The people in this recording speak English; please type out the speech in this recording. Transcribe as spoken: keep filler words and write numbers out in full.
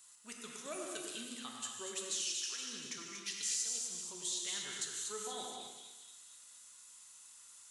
With the growth of incomes grows the strain to reach the self-imposed standards of frivolity.